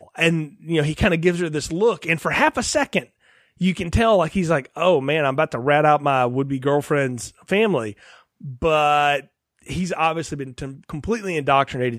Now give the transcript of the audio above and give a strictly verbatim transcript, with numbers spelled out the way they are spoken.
And, you know, he kind of gives her this look. And for half a second, you can tell, like, he's like, oh, man, I'm about to rat out my would-be girlfriend's family. But he's obviously been t- completely indoctrinated